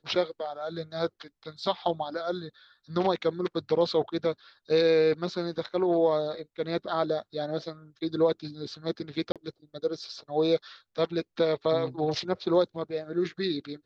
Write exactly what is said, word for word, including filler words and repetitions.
مشاغبة على الأقل إنها ت- تنصحهم على الأقل إن هم يكملوا في الدراسة وكده. آه، مثلا يدخلوا آه، إمكانيات أعلى، يعني مثلا في دلوقتي سمعت إن في تابلت للمدارس الثانوية، تابلت آه، ف... مم. وفي نفس الوقت ما بيعملوش بيه،